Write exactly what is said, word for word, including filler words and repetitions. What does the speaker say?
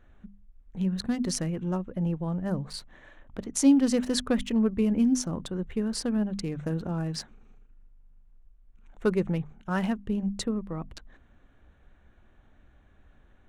He was going to say, love anyone else, but it seemed as if this question would be an insult to the pure serenity of those eyes. Forgive me, I have been too abrupt.